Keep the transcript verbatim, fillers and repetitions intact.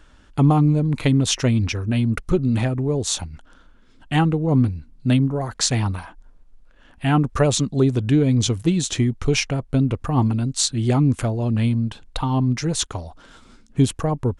Among them came a stranger named Pudd'nhead Wilson, and a woman named Roxana. And presently the doings of these two pushed up into prominence a young fellow named Tom Driscoll, whose proper